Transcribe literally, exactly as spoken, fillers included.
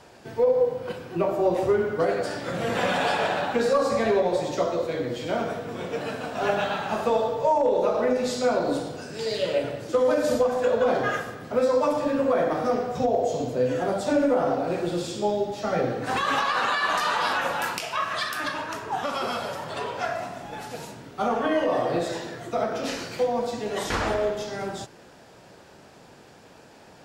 Well, not fall through, great. Because the last thing anyone wants is chocolate fingers, you know? And I thought, oh, that really smells. Yeah. So I went to waft it away. And as I wafted it away, my hand caught something, and I turned around and it was a small child. And I realised that I just farted in a small child's